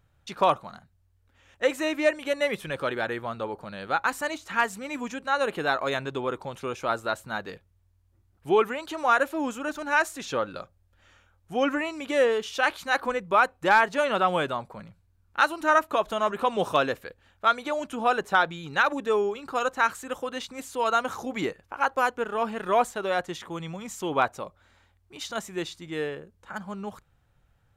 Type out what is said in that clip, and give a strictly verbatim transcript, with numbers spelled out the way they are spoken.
چی کار کنن؟ اگزیویر میگه نمیتونه کاری برای واندا بکنه و اصلا هیچ تضمینی وجود نداره که در آینده دوباره کنترلش رو از دست نده. وولورین که معرف حضورتون هست ان شاءالله. وولورین میگه شک نکنید باید درجا این آدمو اعدام کنیم. از اون طرف کاپیتان آمریکا مخالفه و میگه اون تو حال طبیعی نبوده و این کارا تقصیر خودش نیست و آدم خوبیه، فقط باید به راه راست هدایتش کنیم و این صحبتا. میشناسیدش دیگه، تنها نقطه